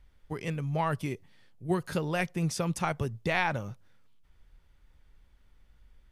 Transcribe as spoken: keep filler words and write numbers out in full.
we're in the market, we're collecting some type of data